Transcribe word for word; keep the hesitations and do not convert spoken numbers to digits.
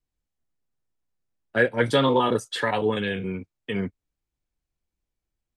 I, I've done a lot of traveling in in